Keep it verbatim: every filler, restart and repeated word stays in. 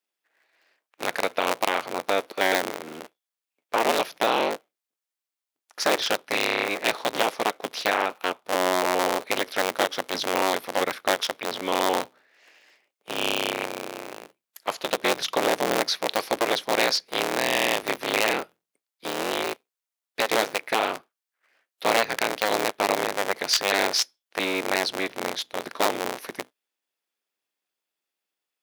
να κρατάω πράγματα ε, παρ' όλα αυτά ξέρεις ότι έχω διάφορα κουτιά από ηλεκτρονικό εξοπλισμό ή φωτογραφικό εξοπλισμό ή... αυτό το οποίο δυσκολεύομαι να ξεφορτωθώ πολλές φορές είναι βιβλία ή περιοδικά. Τώρα είχα κάνει και εγώ μια παρόμοια διαδικασία στη Νέα Σμύρνη, στο δικό μου φοιτητικό